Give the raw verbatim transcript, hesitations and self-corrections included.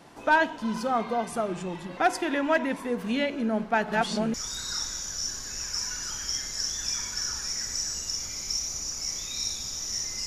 Pas qu'ils ont encore ça aujourd'hui. Parce que le mois de février, ils n'ont pas d'argent.